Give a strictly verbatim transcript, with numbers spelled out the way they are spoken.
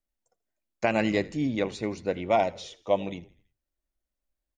Tant el llatí i els seus derivats com l'italià